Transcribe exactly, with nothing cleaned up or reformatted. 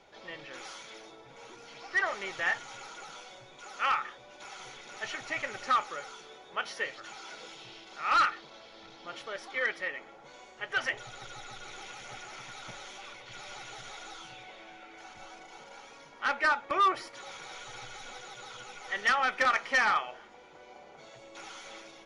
ninjas. They don't need that. Ah! I should have taken the top route. Much safer. Ah! Much less irritating. That does it! I've got boost! And now I've got a cow.